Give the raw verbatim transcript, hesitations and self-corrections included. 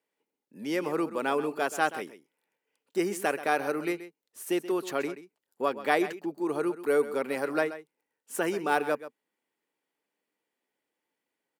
नियमहरू बनाउनुका साथै केही सरकारहरूले सेतो छडी वा गाइड कुकुरहरू प्रयोग गर्नेहरूलाई सही मार्ग